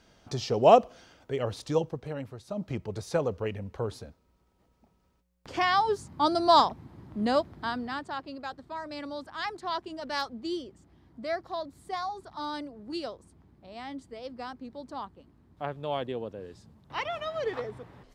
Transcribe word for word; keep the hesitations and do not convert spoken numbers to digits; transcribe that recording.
to show up, they are still preparing for some people to celebrate in person. Cows on the mall. Nope, I'm not talking about the farm animals. I'm talking about these. They're called cells on wheels, and they've got people talking. I have no idea what that is. I don't know what it is.